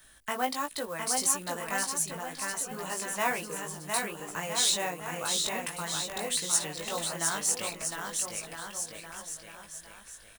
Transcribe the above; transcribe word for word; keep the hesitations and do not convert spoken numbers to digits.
I went afterwards I went to see Mother Cassie, who has a very good has a very good. I assure you, I don't find my poor sister at all monastic.